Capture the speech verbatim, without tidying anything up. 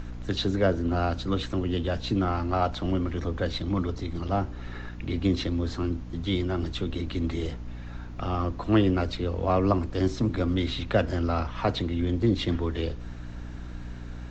这是个人啊，这老是同学家去拿啊，从我们里头开始摸到这个啦，给跟节目上一那个就给跟的啊，可以拿去我让等什么个没时间的啦，还这个原定全部的。